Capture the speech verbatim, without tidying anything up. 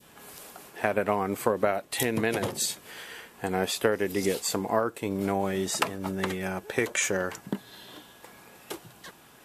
Had it on for about ten minutes, and I started to get some arcing noise in the uh, picture.